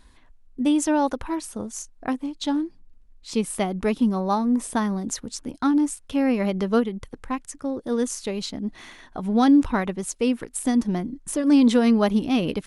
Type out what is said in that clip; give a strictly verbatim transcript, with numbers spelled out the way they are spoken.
"These are all the parcels, are they, John?" she said, breaking a long silence which the honest carrier had devoted to the practical illustration of one part of his favourite sentiment, certainly enjoying what he ate, if